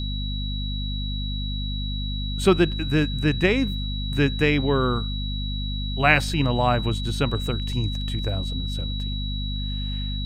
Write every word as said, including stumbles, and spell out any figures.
So the the the day that they were last seen alive was December thirteenth, two thousand seventeen.